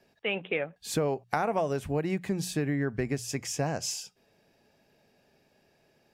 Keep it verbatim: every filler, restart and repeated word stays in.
Thank you. So out of all this, what do you consider your biggest success?